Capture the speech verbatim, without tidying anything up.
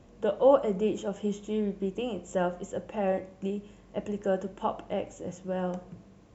The old adage of history repeating itself is apparently applicable to pop acts as well